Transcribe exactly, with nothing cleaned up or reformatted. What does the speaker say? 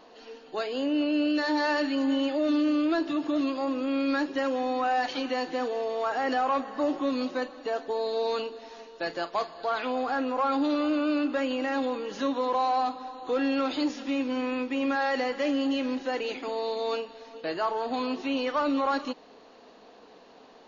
وَإِنَّ هَٰذِهِ أُمَّتُكُمْ أُمَّةً وَاحِدَةً وَأَنَا رَبُّكُمْ فَاتَّقُونِ فَتَقَطَّعُوا أَمْرَهُم بَيْنَهُمْ زُبُرًا كُلُّ حِزْبٍ بِمَا لَدَيْهِمْ فَرِحُونَ فَذَرْهُمْ فِي غَمْرَتِهِمْ